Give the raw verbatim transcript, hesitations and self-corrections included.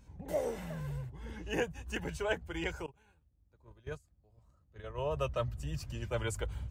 И типа человек приехал такой в лес, ох, природа, там птички, и там резко